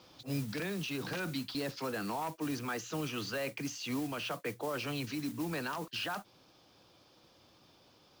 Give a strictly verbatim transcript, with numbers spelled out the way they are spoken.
um grande hub que é Florianópolis, mas São José, Criciúma, Chapecó, Joinville e Blumenau já